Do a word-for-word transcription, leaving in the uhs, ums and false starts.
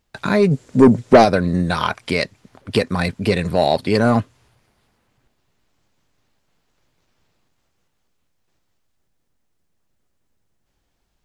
I would rather not get get my get involved, you know?